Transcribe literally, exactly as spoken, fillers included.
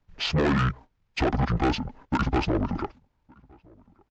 smiley, type of looking person that is a person I would look at.